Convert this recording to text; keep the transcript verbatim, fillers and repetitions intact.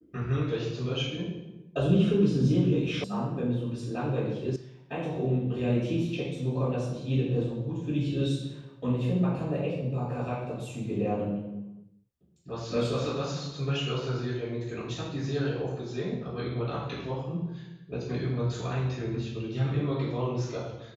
Mhm, welche zum Beispiel? Also nicht Film, ist 'ne Serie. Ich schaue es an, wenn mir so 'n bisschen langweilig ist, einfach um Realitätscheck zu bekommen, dass nicht jede Person gut für dich ist. Und ich finde, man kann da echt 'n paar Charakterzüge lernen. Was Weißt du? was was hast du zum Beispiel aus der Serie mitgenommen? Ich habe die Serie auch gesehen, aber irgendwann abgebrochen, weil's mir irgendwann zu eintönig wurde. Die haben immer gewonnen. Es gab